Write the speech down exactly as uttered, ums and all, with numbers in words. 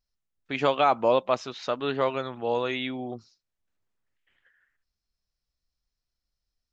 Fui jogar bola, passei o sábado jogando bola e o